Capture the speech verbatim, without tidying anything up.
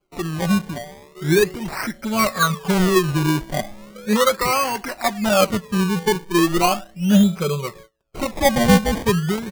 नहीं थी, लेकिन शिकवा आंखों में जरूर था। इन्होंने कहा कि अब मैं ऐसे टीवी पर प्रोग्राम नहीं करूंगा। सबसे पहले तो सिद्धू